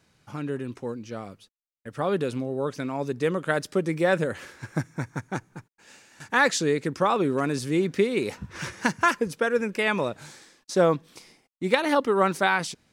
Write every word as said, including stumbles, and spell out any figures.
one hundred important jobs. It probably does more work than all the Democrats put together. Actually, it could probably run as V P. It's better than Kamala. So you got to help it run faster.